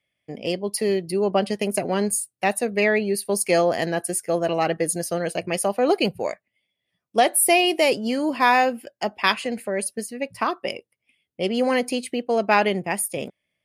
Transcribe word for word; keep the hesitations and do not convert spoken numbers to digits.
able to do a bunch of things at once, that's a very useful skill. And that's a skill that a lot of business owners like myself are looking for. Let's say that you have a passion for a specific topic. Maybe you want to teach people about investing.